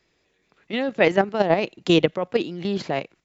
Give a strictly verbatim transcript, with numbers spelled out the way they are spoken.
you know for example right okay the proper English like